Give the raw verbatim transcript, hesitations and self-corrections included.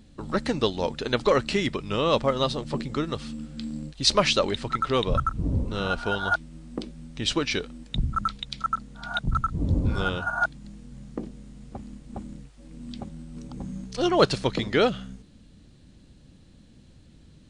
I reckon they're locked, and I've got a key, but no, apparently that's not fucking good enough. Can you smash that with a fucking crowbar? No, if only. Can you switch it? No. I don't know where to fucking go.